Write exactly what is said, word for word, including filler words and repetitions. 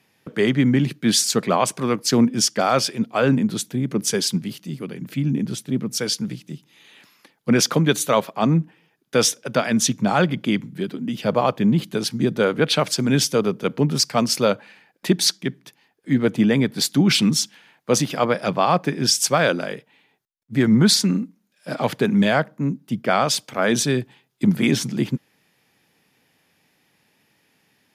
Babymilch bis zur Glasproduktion ist Gas in allen Industrieprozessen wichtig oder in vielen Industrieprozessen wichtig. Und es kommt jetzt darauf an, dass da ein Signal gegeben wird. Und ich erwarte nicht, dass mir der Wirtschaftsminister oder der Bundeskanzler Tipps gibt über die Länge des Duschens. Was ich aber erwarte, ist zweierlei. Wir müssen auf den Märkten die Gaspreise im Wesentlichen